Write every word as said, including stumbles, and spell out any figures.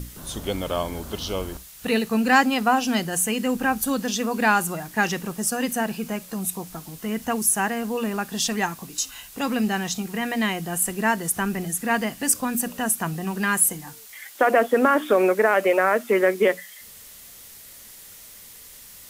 su generalno u državi. Prilikom gradnje važno je da se ide u pravcu održivog razvoja, kaže profesorica Arhitektonskog fakulteta u Sarajevu Lela Krševljaković. Problem današnjeg vremena je da se grade stambene zgrade bez koncepta stambenog naselja. Sada se masovno grade naselja gdje